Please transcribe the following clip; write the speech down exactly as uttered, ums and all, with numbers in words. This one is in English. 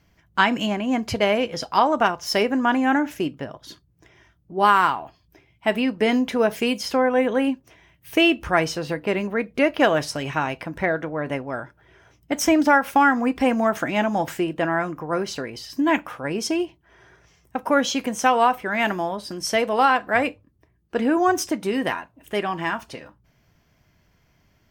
I'm Annie, and today is all about saving money on our feed bills. Wow! Have you been to a feed store lately? Feed prices are getting ridiculously high compared to where they were. It seems our farm, we pay more for animal feed than our own groceries. Isn't that crazy? Of course, you can sell off your animals and save a lot, right? But who wants to do that if they don't have to?